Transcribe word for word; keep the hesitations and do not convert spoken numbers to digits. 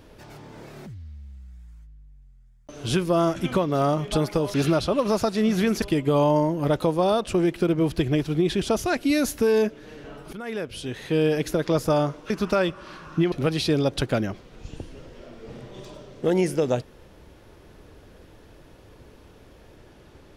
Żywa ikona często jest nasza, no w zasadzie nic więcego. Rakowa, człowiek, który był w tych najtrudniejszych czasach i jest w najlepszych, ekstraklasa. I tutaj nie ma dwadzieścia jeden lat czekania. No nic dodać.